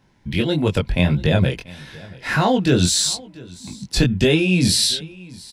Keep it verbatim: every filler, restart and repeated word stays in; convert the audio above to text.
dealing with a pandemic. How does today's